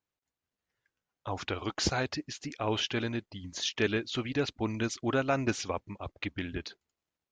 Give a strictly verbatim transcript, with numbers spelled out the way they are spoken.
Auf der Rückseite ist die ausstellende Dienststelle sowie das Bundes- oder Landeswappen abgebildet.